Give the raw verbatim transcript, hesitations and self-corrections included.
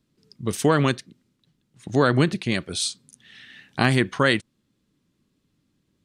before I went, before I went to campus, I had prayed